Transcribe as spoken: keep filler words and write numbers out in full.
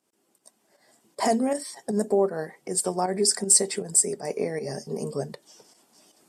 Penrith and the Border is the largest constituency by area in England.